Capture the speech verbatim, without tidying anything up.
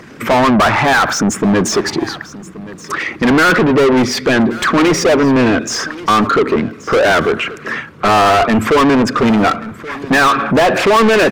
fallen by half since the mid sixties. In America today, we spend twenty-seven minutes on cooking per average, uh, and four minutes cleaning up. Now, that four minutes